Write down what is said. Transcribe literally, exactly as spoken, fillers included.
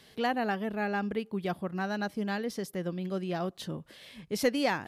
Declara la guerra al hambre y cuya jornada nacional es este domingo día ocho. Ese día